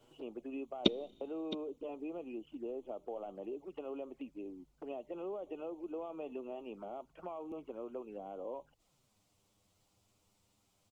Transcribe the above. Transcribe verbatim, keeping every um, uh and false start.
ရှင်ဘယ်သူတွေပါတယ်ဘယ်လိုအကြံပေးမဲ့လူတွေရှိလဲဆိုတာပေါ်လာမယ်လေအခုကျွန်တော်တို့လည်းမသိသေးဘူးခင်ဗျာကျွန်တော်တို့ကကျွန်တော်တို့အခုလုပ်ရမယ့်လုပ်ငန်းတွေမှာပထမဦးဆုံးကျွန်တော်တို့လုပ်နေတာကတော့